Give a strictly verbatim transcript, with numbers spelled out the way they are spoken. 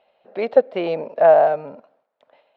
pitati um,